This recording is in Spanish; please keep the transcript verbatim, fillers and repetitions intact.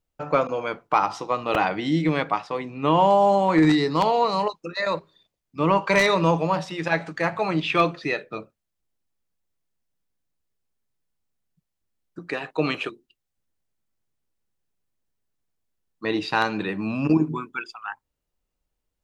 Cuando me pasó, cuando la vi, que me pasó, y no, yo dije, no, no lo creo, no lo creo, no, ¿cómo así? O sea, tú quedas como en shock, ¿cierto? Tú quedas como en shock. Melisandre, muy buen personaje.